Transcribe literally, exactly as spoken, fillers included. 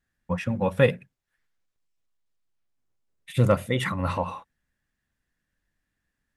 我生活费。是的，非常的好。